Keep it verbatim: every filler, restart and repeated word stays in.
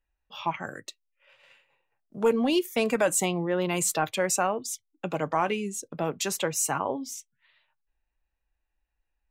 hard. When we think about saying really nice stuff to ourselves, about our bodies, about just ourselves,